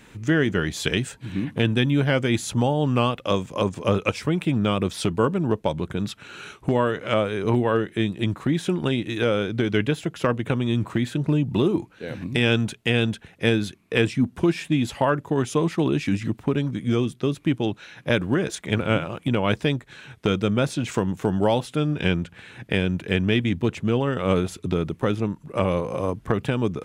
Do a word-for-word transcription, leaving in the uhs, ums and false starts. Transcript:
very, very safe. Mm-hmm. And then you have a small knot of, of uh, a shrinking knot of suburban Republicans who are uh, who are in, increasingly uh, their their districts are becoming increasingly blue. Yeah. Mm-hmm. And and as as you push these hardcore social issues, you're putting those those people at risk. And uh, you know, I think the the message from from Ralston and and and maybe Butch Miller, uh, the the president uh, uh, pro tem of the